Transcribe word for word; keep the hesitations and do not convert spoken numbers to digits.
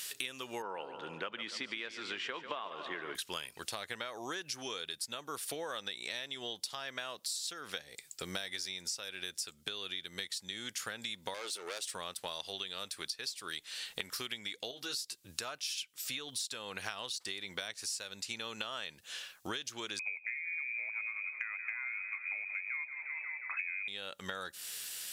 in the world. And WCBS's Ashok Bala is here to explain. We're talking about Ridgewood. It's number four on the annual Time Out survey. The magazine cited its ability to mix new, trendy bars and restaurants while holding on to its history, including the oldest Dutch fieldstone house dating back to seventeen oh nine. Ridgewood is America.